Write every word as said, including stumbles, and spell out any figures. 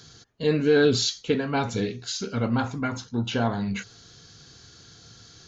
Inverse kinematics are a mathematical challenge.